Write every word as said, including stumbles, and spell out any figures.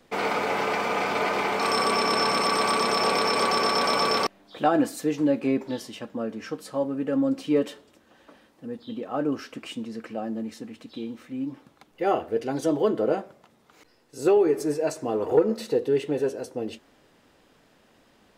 Kleines Zwischenergebnis, ich habe mal die Schutzhaube wieder montiert, damit mir die Alustückchen, diese kleinen, da nicht so durch die Gegend fliegen. Ja, wird langsam rund, oder? So, jetzt ist es erstmal rund, der Durchmesser ist erstmal nicht